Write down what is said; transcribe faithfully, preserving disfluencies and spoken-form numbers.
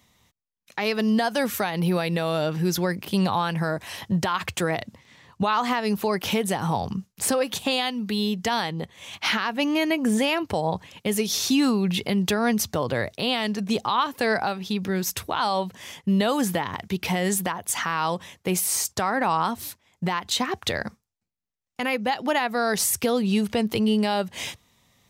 I have another friend who I know of who's working on her doctorate while having four kids at home. So it can be done. Having an example is a huge endurance builder. And the author of Hebrews twelve knows that because that's how they start off that chapter. And I bet whatever skill you've been thinking of,